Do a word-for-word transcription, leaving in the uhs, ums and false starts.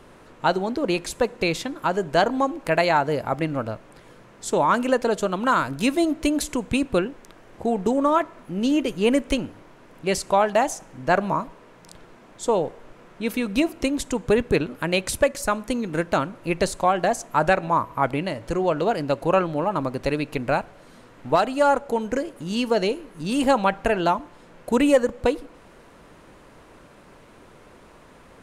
அது வந்து ஒரு எக்ஸ்பெக்டேஷன், அது தர்மம் கிடையாது அப்படின்றது. ஸோ ஆங்கிலத்தில் சொன்னோம்னா giving things to people who do not need any thing is called as Dharma. So if you give things to people and expect something in return it is called as adharma அப்படின்னு திருவள்ளுவர் இந்த குறள் மூலம் நமக்கு தெரிவிக்கின்றார். வரியார் கொன்று ஈவதே ஈக மற்றெல்லாம் குறியெதிர்ப்பை